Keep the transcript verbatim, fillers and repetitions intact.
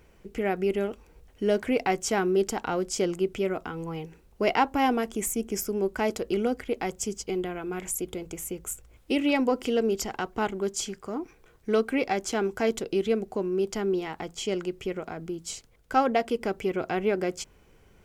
piero abiriyo lokri acham mita auchiel gi piero ang'wen. We apaya ma Kisii Kisumu kaeto ilokri achich e ndara mar C twenty-six. Iriembo kilomita apar gochiko, lokri acham kaeto iriemb kuom mita mia achiel gi piero abich. Kao dakika piero ariyo gachiel.